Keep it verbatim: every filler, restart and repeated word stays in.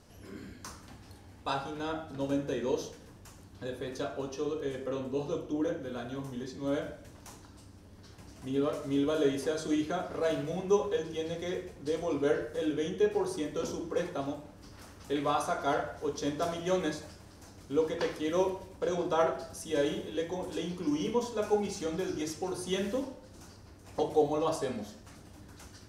Página noventa y dos, de fecha ocho, eh, perdón, dos de octubre del año dos mil diecinueve. Milva, Milva le dice a su hija, Raimundo, él tiene que devolver el veinte por ciento de su préstamo. Él va a sacar ochenta millones. Lo que te quiero preguntar, si ahí le, le incluimos la comisión del diez por ciento o cómo lo hacemos.